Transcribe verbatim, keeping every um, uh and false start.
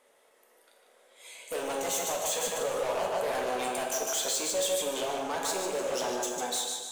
El mateix pot ser prorrogat per anualitats successives fins a un màxim de dos anys més.